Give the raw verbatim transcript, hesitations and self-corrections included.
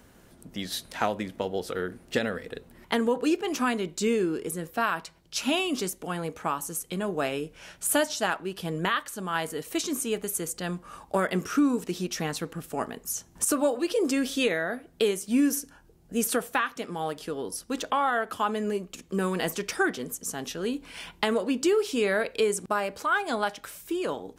these how these bubbles are generated. And what we've been trying to do is, in fact, change this boiling process in a way such that we can maximize the efficiency of the system or improve the heat transfer performance. So what we can do here is use these surfactant molecules, which are commonly known as detergents, essentially. And what we do here is by applying an electric field,